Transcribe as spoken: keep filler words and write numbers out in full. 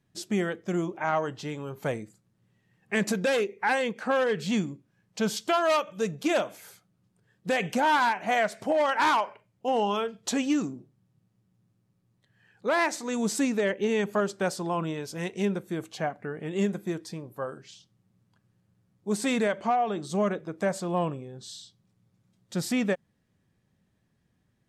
Spirit through our genuine faith. And today I encourage you to stir up the gift that God has poured out on to you. Lastly, we'll see there in First Thessalonians and in the fifth chapter and in the fifteenth verse, we'll see that Paul exhorted the Thessalonians to see that